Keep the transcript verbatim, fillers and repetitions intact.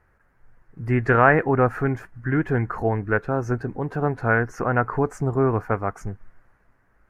Die drei oder fünf Blütenkronblätter sind im unteren Teil zu einer kurzen Röhre verwachsen.